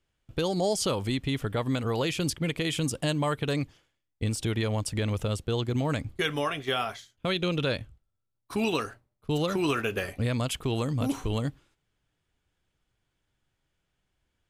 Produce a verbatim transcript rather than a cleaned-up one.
Bill Molso, V P for Government Relations, Communications, and Marketing, in studio once again with us. Bill, good morning. Good morning, Josh. How are you doing today? Cooler. Cooler? Cooler today. Yeah, much cooler, much Ooh. cooler.